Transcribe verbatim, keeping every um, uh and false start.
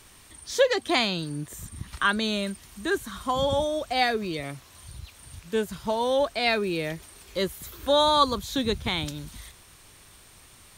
sugar canes. I mean, this whole area, this whole area is full of sugar cane.